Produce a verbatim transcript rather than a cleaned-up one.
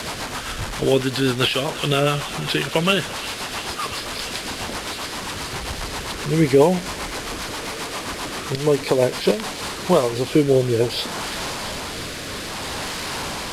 I ordered it in the shop and uh, take it from me. There we go. In my collection. Well, there's a few more in the house.